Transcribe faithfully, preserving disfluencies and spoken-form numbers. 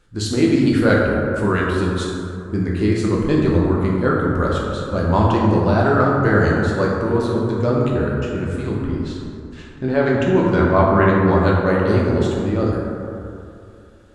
This may be effective, for instance, in the case of a pendulum working air compressors, by mounting the latter on bearings like those of the gun carriage in a field piece, and having two of them operating one at right angles to the other.